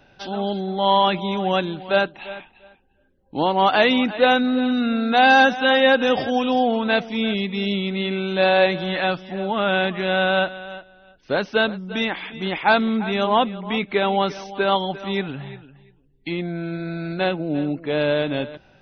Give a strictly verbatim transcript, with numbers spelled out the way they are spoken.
الله والفتح ورأيت الناس يدخلون في دين الله أفواجا فسبح بحمد ربك واستغفره إنه كان